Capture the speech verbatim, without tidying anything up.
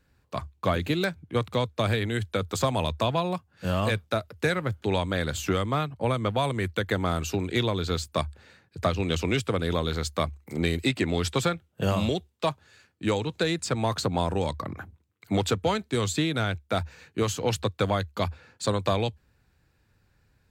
kaikille, jotka ottaa heihin yhteyttä samalla tavalla, Joo. että tervetuloa meille syömään. Olemme valmiit tekemään sun illallisesta, tai sun ja sun ystävän illallisesta, niin ikimuistosen, Joo. mutta joudutte itse maksamaan ruokanne. Mutta se pointti on siinä, että jos ostatte vaikka, sanotaan loppuun,